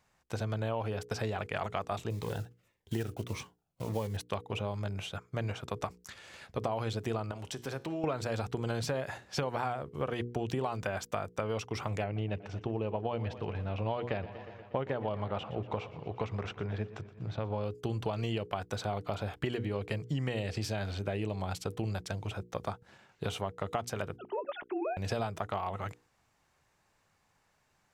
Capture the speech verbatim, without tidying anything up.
että se menee ohi ja sitten sen jälkeen alkaa taas lintujen lirkutus voimistua, kun se on mennyt se, mennyt se tota, tota ohi se tilanne. Mutta sitten se tuulen seisahtuminen, niin se, se on vähän riippuu tilanteesta, että joskushan käy niin, että se tuuli jopa voimistuu siinä. Jos on oikein, oikein voimakas ukkos, ukkosmyrsky, niin sitten se voi tuntua niin jopa, että se alkaa se pilvi oikein imee sisäänsä sitä ilmaa, ja sä tunnet sen, kun se, tota, jos vaikka katselet, niin selän takaa alkaa